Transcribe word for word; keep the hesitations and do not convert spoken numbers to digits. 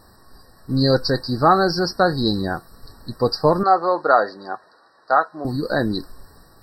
Nieoczekiwane zestawienia i potworna wyobraźnia. Tak mówił Emil.